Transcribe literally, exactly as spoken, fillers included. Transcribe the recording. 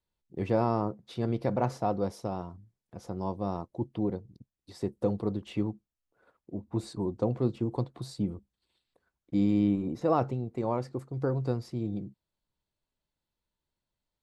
Eu já tinha meio que abraçado essa, essa nova cultura de ser tão produtivo, o, poss- o tão produtivo quanto possível. E, sei lá, tem, tem horas que eu fico me perguntando se